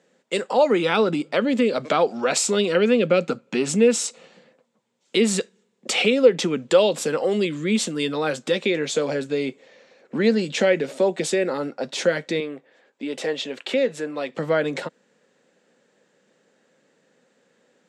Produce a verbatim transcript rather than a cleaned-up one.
in all reality, everything about wrestling, everything about the business is tailored to adults, and only recently in the last decade or so has they really tried to focus in on attracting the attention of kids and like providing content.